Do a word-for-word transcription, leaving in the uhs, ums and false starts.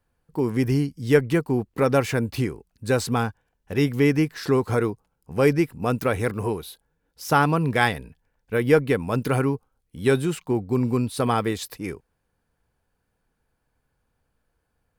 को विधि यज्ञको प्रदर्शन थियो जसमा ऋग्वेदिक श्लोकहरू, वैदिक मन्त्र हेर्नुहोस्, सामन गायन र यज्ञ मन्त्रहरू, यजुसको गुनगुन समावेश थियो।